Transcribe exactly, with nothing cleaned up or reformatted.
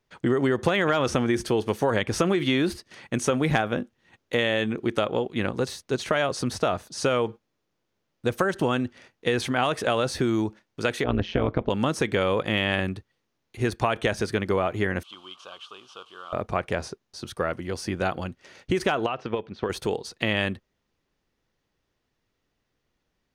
we were we were playing around with some of these tools beforehand, because some we've used and some we haven't, and we thought, well, you know, let's let's try out some stuff. So the first one is from Alex Ellis, who was actually on the show a couple of months ago, and his podcast is going to go out here in a few weeks, actually. So if you're a podcast subscriber, you'll see that one. He's got lots of open source tools, and